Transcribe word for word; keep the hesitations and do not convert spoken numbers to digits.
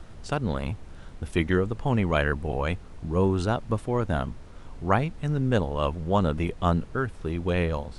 Suddenly, the figure of the Pony Rider boy rose up before them, right in the middle of one of the unearthly wails.